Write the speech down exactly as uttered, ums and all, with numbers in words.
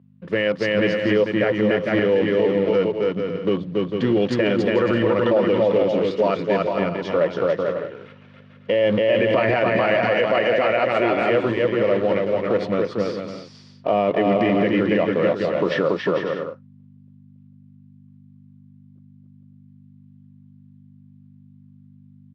advanced midfield, midfield, those those dual tens, whatever you want to call those, those are slotted in on striker. And and if I had my if I got absolutely every every that I wanted for Christmas, uh, it would be Victor Gyökeres for sure, for sure.